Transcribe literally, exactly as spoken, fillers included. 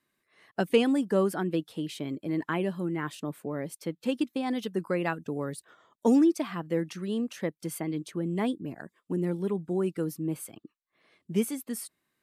A family goes on vacation in an Idaho national forest to take advantage of the great outdoors, only to have their dream trip descend into a nightmare when their little boy goes missing. This is the